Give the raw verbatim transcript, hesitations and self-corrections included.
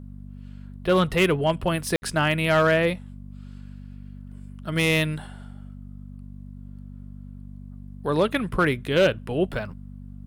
Dylan Tate, a one point six nine E R A. I mean, we're looking pretty good bullpen.